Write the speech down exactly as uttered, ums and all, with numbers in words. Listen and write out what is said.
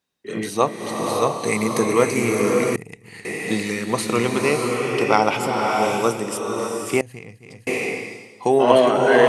بالضبط، بالضبط. يعني أنت دلوقتي الماستر أولمبيا ديّة بتبقى على حسب وزن جسمك، فيها فئات. هو آه، مشروع